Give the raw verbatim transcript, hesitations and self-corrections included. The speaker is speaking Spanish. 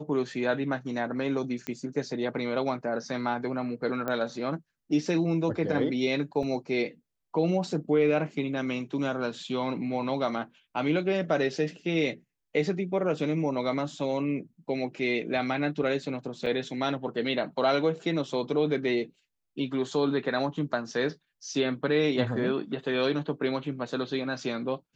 curiosidad de imaginarme lo difícil que sería primero aguantarse más de una mujer en una relación y segundo que Ok. también como que cómo se puede dar genuinamente una relación monógama. A mí lo que me parece es que ese tipo de relaciones monógamas son como que las más naturales en nuestros seres humanos, porque mira, por algo es que nosotros desde, incluso desde que éramos chimpancés, siempre y hasta, Ujú. y hasta el día de hoy nuestros primos chimpancés lo siguen haciendo,